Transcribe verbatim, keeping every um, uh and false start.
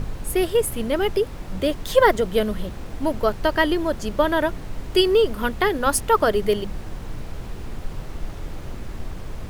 ସେହି ସିନେମାଟି ଦେଖିବା ଯୋଗ୍ୟ ନୁହେଁ। ମୁଁ ଗତକାଲି ମୋ ଜୀବନର ତିନି ଘଣ୍ଟା ନଷ୍ଟ କରିଦେଲି।